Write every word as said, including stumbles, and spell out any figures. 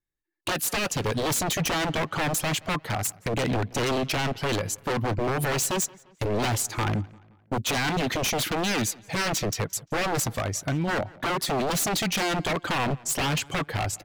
Get started at listentojam.com slash podcast and get your daily Jam playlist filled with more voices in less time. With Jam, you can choose from news, parenting tips, wellness advice, and more. Go to listentojam.com slash podcast